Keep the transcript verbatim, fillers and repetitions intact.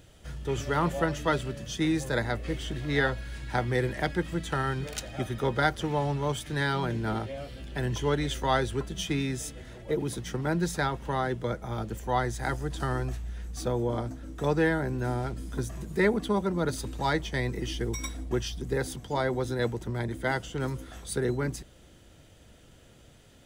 Those round French fries with the cheese that I have pictured here have made an epic return. You could go back to Roll and Roast now and, uh, and enjoy these fries with the cheese. It was a tremendous outcry, but uh, the fries have returned. So uh, go there, and because uh, they were talking about a supply chain issue, which their supplier wasn't able to manufacture them, so they went to